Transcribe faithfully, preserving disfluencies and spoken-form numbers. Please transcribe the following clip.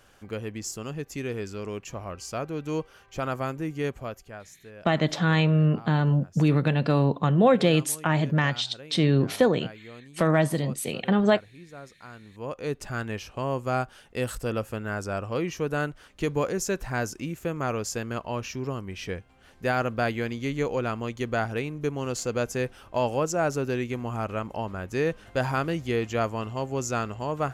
گاه بیست و نه تیر هزار و چهارصد و دو شنونده پادکست. By the time um, we were going to go on more dates, I had matched to Philly for residency. And I was like, از انواع تنش‌ها و اختلاف نظرهایی شدن که باعث تضعیف مراسم عاشورا میشه. در بیانیه علمای بحرین به مناسبت آغاز عزاداری محرم آمده به همه جوانها و زنها و